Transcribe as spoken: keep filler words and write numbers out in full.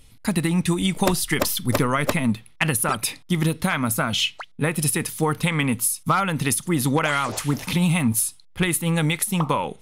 Cut it into equal strips with your right hand. Add a salt. Give it a Thai massage. Let it sit for ten minutes. Violently squeeze water out with clean hands. Place in a mixing bowl.